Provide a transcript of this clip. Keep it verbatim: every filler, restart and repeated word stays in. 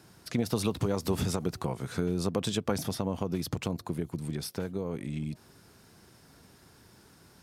Kim jest to zlot pojazdów zabytkowych. Zobaczycie Państwo samochody i z początku wieku dwudziestego i